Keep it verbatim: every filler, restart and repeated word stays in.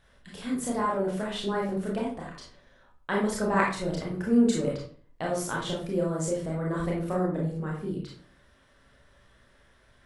I can't set out on a fresh life and forget that. I must go back to it and cling to it, else I shall feel as if there were nothing firm beneath my feet.